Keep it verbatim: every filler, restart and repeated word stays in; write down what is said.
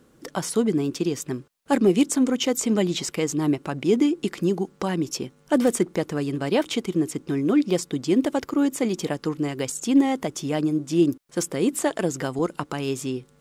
особенно интересным. Армавирцам вручат символическое знамя Победы и книгу памяти. А двадцать пятого января в четырнадцать ноль ноль для студентов откроется литературная гостиная «Татьянин день». Состоится разговор о поэзии.